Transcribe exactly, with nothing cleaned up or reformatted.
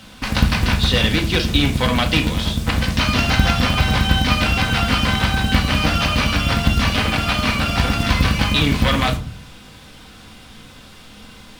Servicios informativos. Informa